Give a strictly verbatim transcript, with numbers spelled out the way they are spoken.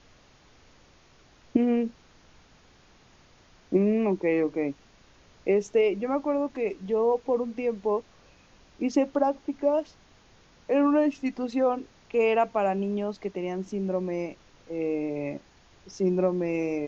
Mm, mm, ok, ok. Este, yo me acuerdo que yo por un tiempo hice prácticas en una institución que era para niños que tenían síndrome, eh, síndrome